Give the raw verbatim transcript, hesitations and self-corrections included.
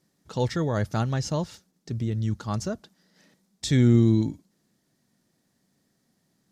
culture where I found myself to be a new concept, to